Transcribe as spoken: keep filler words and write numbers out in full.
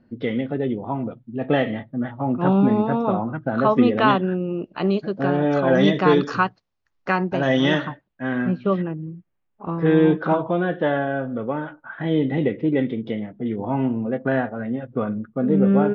เก่งๆเนี่ยเขาจะอยู่ห้องแบบแรกๆไงใช่ไหมห้องอ๋ทับหนึ่งทับสอองทับสามทัเขาบสี่อะไรเงี้ยมีการอันนี้คือเออการเขาอะไรมีกาเงี้ยคือรคัดการแบ่อะไรเงี้ยงแล้วเหรอคะอ่า ในช่วงนั้นอ๋อคือเขาเขาค่ะน่าจะแบบว่าให้ให้เด็กที่เรียนเก่งๆอ่ะไปอยู่ห้องแรกๆอะไรเงี้ยส่วนคนอืที่แบบว่า